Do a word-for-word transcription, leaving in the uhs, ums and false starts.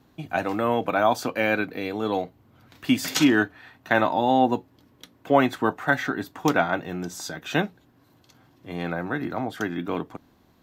I don't know, but I also added a little piece here, kind of all the points where pressure is put on in this section. And I'm ready, almost ready to go to put